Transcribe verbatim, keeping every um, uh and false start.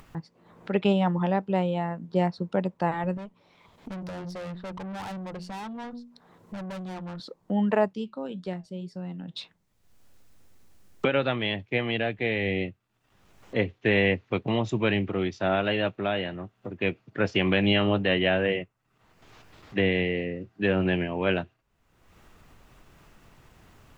porque llegamos a la playa ya súper tarde. Entonces fue como almorzamos, nos bañamos un ratico y ya se hizo de noche. Pero también es que mira que este fue como súper improvisada la ida a playa, ¿no? Porque recién veníamos de allá de, de, de donde mi abuela.